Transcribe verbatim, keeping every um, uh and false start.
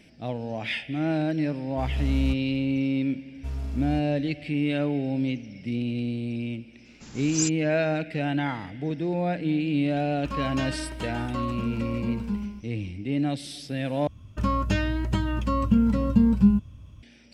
الرحمن الرحيم مالك يوم الدين إياك نعبد وإياك نستعين اهدنا الصراط